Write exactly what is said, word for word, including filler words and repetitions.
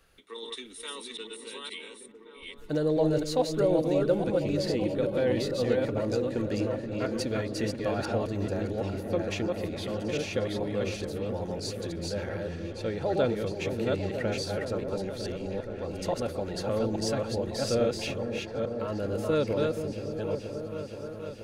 And then along the top row of the number keys here, you've got various other commands that can be activated by holding down the function key. So I'll just show you what most of the ones do there. So you hold down the function key, you press, for example, the, well, the top left one is home, the second one is search, and then the third one, you know,